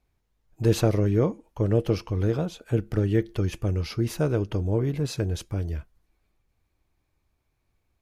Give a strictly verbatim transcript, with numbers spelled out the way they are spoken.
Desarrolló, con otros colegas, el proyecto Hispano-Suiza de automóviles en España.